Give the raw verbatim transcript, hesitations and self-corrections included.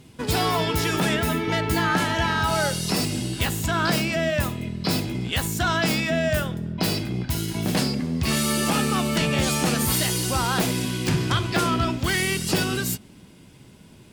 Told you in the midnight hour. Yes, I am. Yes, I am. One more thing is for the set right. I'm gonna wait till the